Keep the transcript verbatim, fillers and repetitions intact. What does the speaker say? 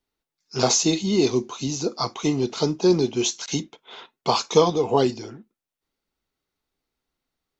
La série est reprise après une trentaine de strips par Kurt Russell.